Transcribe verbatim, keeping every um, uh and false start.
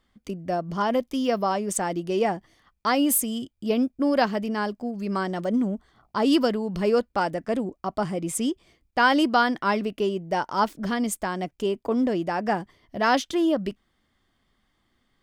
ತಿದ್ದ ಭಾರತೀಯ ವಾಯು ಸಾರಿಗೆಯ ಐ.ಸಿ ಎಂಟುನೂರ ಹದಿನಾಲ್ಕು ವಿಮಾನವನ್ನು ಐವರು ಭಯೋತ್ಪಾದಕರು ಅಪಹರಿಸಿ ತಾಲಿಬಾನ್ ಆಳ್ವಿಕೆಯಿದ್ದ ಅಫ್ಘಾನಿಸ್ತಾನಕ್ಕೆ ಕೊಂಡೊಯ್ದಾಗ ರಾಷ್ಟ್ರೀಯ ಬಿಕ್ಕಟ್ಟು